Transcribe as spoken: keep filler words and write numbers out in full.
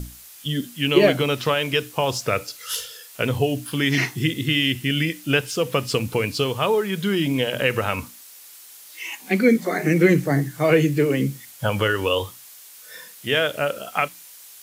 you you know, yeah. we're going to try and get past that. And hopefully he, he, he, he lets up at some point. So how are you doing, uh, Abraham? I'm doing fine. I'm doing fine. How are you doing? I'm very well. Yeah, uh, I,